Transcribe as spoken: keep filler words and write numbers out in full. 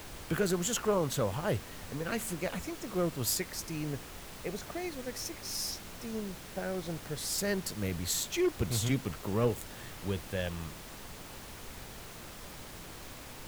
because it was just growing so high. I mean, I forget, I think the growth was sixteen, it was crazy, it was like sixteen thousand percent maybe. Stupid, mm-hmm. stupid growth with um,